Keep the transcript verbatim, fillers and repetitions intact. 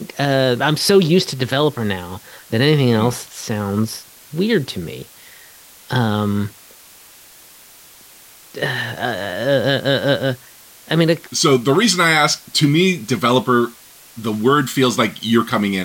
uh, I'm so used to developer now that anything else sounds weird to me. Um, uh, uh, uh, uh, uh, I mean, uh, so the reason I ask, to me, developer, the word feels like you're coming in